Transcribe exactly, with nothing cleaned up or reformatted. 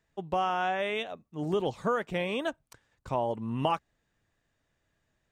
by a little hurricane called Mach.